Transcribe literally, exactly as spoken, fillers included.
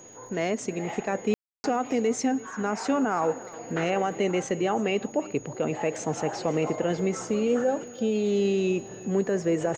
né, significativo. Isso é uma tendência nacional, né, uma tendência de aumento. Por quê? Porque é uma infecção sexualmente transmissível que muitas vezes